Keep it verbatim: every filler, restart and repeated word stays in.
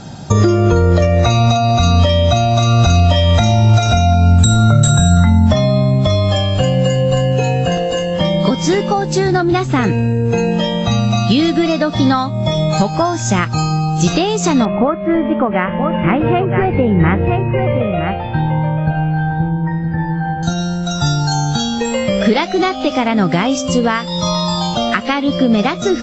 ご通行中の皆さん、夕暮れ時の歩行者、自転車の交通事故が大変増えています。暗くなってからの外出は、明るく目立つ